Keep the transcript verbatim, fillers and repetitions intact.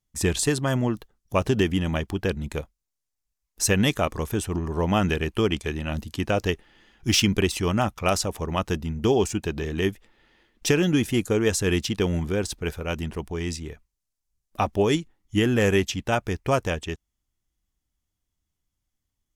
exersezi mai mult, cu atât devine mai puternică. Seneca, profesorul roman de retorică din antichitate, își impresiona clasa formată din două sute de elevi, cerându-i fiecăruia să recite un vers preferat dintr-o poezie. Apoi, el le recita pe toate acestea.